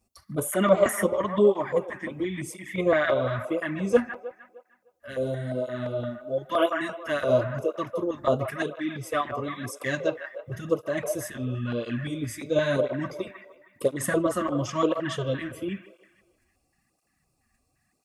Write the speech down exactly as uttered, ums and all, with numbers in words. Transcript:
بس انا بحس برضو حته البي ال سي فيها فيها ميزه. آه، موضوع ان انت بتقدر تربط بعد كده البي ال سي عن طريق السكادا، بتقدر تاكسس البي ال سي ده ريموتلي. كمثال مثلا المشروع اللي احنا شغالين فيه